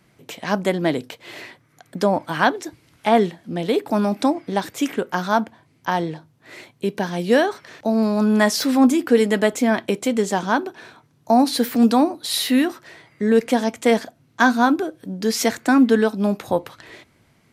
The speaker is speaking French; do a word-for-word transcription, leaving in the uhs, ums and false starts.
Abd el-Malek. Dans Abd el-Malek, on entend l'article arabe al. Et par ailleurs, on a souvent dit que les Nabatéens étaient des Arabes en se fondant sur le caractère arabe de certains de leurs noms propres.